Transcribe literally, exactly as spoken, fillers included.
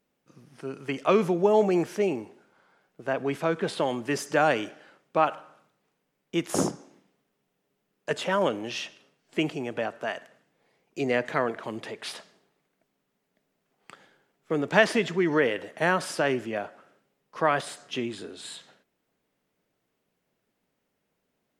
the, the overwhelming thing that we focus on this day, but it's a challenge thinking about that in our current context. From the passage we read, our Saviour, Christ Jesus,